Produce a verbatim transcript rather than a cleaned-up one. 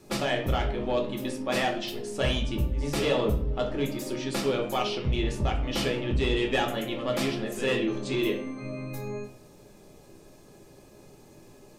Рак и водки беспорядочных соитий не сделают открытий, существуя в вашем мире, став мишенью деревянной неподвижной целью в тире.